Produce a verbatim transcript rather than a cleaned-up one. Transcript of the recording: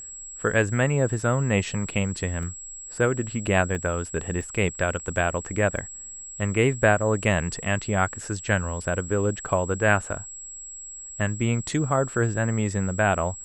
For as many of his own nation came to him, so did he gather those that had escaped out of the battle together, and gave battle again to Antiochus's generals at a village called Adasa. And being too hard for his enemies in the battle,